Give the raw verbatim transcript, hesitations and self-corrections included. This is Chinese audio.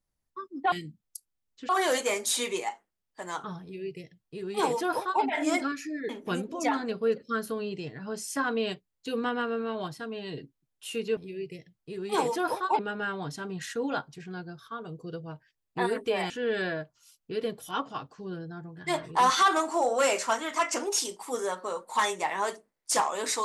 嗯，都有一点区别，可能啊，有一点，有一点，就是哈密兔它是臀部呢，你会宽松一点，然后下面就慢慢慢慢往下面去，就有一点，有一点，就是哈密慢慢往下面收了，就是那个哈伦裤的话，有一点是有一点垮垮裤的那种感觉。对，呃，哈伦裤我也穿，就是它整体裤子会宽一点，然后脚又收。